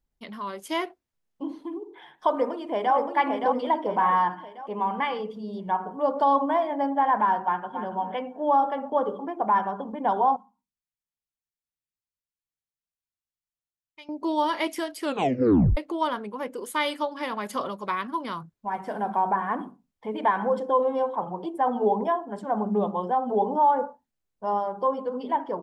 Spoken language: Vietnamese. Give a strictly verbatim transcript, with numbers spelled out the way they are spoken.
Hẹn hò chết. Không đến mức như thế Không đến đâu, mức như thế canh tôi đâu. nghĩ là kiểu bà cái món này thì nó cũng đưa cơm đấy, nên ra là bà bà có thể nấu món canh cua. Canh cua thì không biết là bà có từng biết nấu không? Canh cua á, ê chưa chưa nấu. Cái cua là mình có phải tự xay không hay là ngoài chợ nó có bán không nhở? Ngoài chợ nó có bán. Thế thì bà mua cho tôi khoảng một ít rau muống nhá, nói chung là một nửa bầu rau muống thôi. Ờ, tôi tôi nghĩ là kiểu